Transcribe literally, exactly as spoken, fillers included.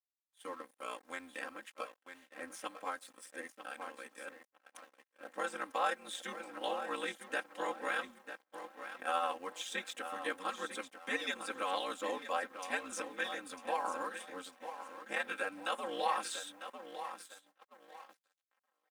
sort of uh, wind damage, but in some parts of the state, I know they did. Uh, President Biden's student loan relief debt program, uh, which seeks to forgive hundreds of billions of dollars owed by tens of millions of borrowers, was handed another loss